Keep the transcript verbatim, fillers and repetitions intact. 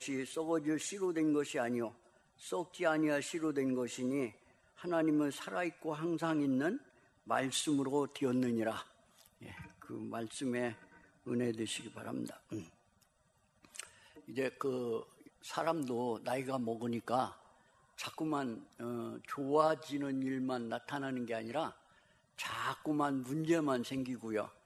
썩어져 씨로 된 것이 아니요 썩지 아니하 씨로 된 것이니 하나님은 살아있고 항상 있는 말씀으로 되었느니라. 예, 그 말씀에 은혜 되시기 바랍니다. 음. 이제 그 사람도 나이가 먹으니까 자꾸만 어, 좋아지는 일만 나타나는 게 아니라 자꾸만 문제만 생기고요.